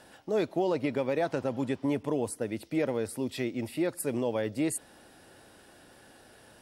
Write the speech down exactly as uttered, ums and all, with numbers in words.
Но экологи говорят, это будет непросто, ведь первые случаи инфекции, новое действие.